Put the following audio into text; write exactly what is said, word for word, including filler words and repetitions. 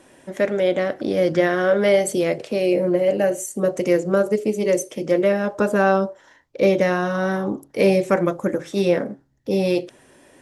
enfermera y ella me decía que una de las materias más difíciles que ella le había pasado era eh, farmacología.